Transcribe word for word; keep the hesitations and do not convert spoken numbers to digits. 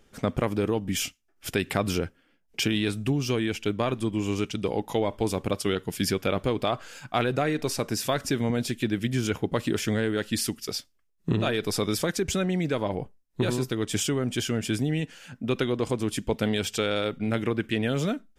tak naprawdę robisz w tej kadrze. Czyli jest dużo, jeszcze bardzo dużo rzeczy dookoła poza pracą jako fizjoterapeuta, ale daje to satysfakcję w momencie, kiedy widzisz, że chłopaki osiągają jakiś sukces. Mhm. Daje to satysfakcję, przynajmniej mi dawało. Ja mhm. się z tego cieszyłem, cieszyłem się z nimi. Do tego dochodzą ci potem jeszcze nagrody pieniężne,